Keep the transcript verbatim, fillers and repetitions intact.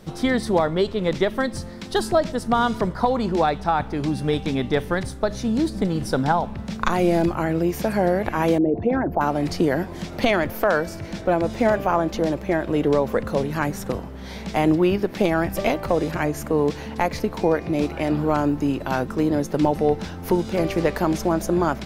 Volunteers who are making a difference, just like this mom from Cody who I talked to who's making a difference, but she used to need some help. I am Arlisa Hurd. I am a parent volunteer, parent first, but I'm a parent volunteer and a parent leader over at Cody High School. And we, the parents at Cody High School, actually coordinate and run the uh, Gleaners, the mobile food pantry that comes once a month.